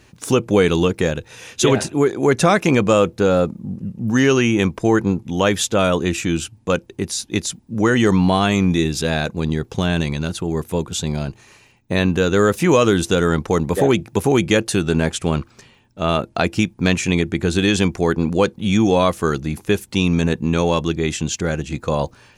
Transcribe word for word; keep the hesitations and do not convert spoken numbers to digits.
flip way to look at it. So yeah. we're, we're talking about uh, really important lifestyle issues, but it's it's where your mind is at when you're planning, and that's what we're focusing on. And uh, there are a few others that are important. Before yeah. we before we get to the next one, uh, I keep mentioning it because it is important. What you offer, the fifteen minute no obligation strategy call,